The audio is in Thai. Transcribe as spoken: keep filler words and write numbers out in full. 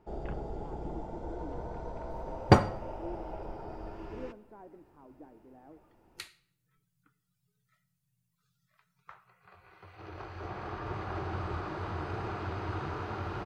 มันกลายเป็นข่าวใหญ่ไปแล้ว